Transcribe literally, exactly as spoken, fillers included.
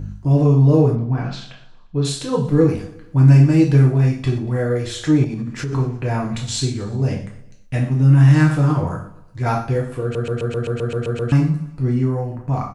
although low in the west, was still brilliant when they made their way to where a stream trickled down to Cedar Lake, and within a half hour got their first three-year-old buck.